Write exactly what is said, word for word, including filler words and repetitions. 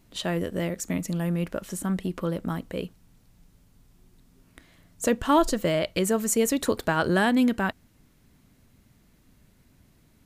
show that they're experiencing low mood, but for some people it might be. So part of it is obviously, as we talked about, learning about